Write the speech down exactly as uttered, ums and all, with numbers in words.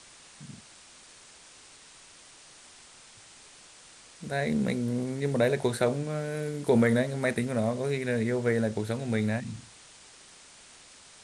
Đấy mình, nhưng mà đấy là cuộc sống ờ, của mình đấy, cái máy tính của nó có khi là yêu về là cuộc sống của mình đấy.